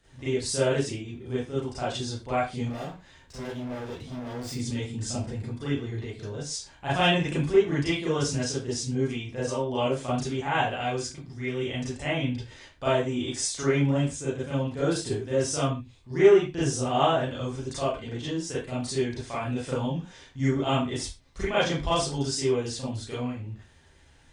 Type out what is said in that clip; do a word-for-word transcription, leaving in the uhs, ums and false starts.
the absurdity with little touches of black humor to let you know that he knows he's making something completely ridiculous. I find in the complete ridiculousness of this movie, there's a lot of fun to be had. I was really entertained by the extreme lengths that the film goes to. There's some really bizarre and over-the-top images that come to define the film. You, um, it's pretty much impossible to see where this film's going.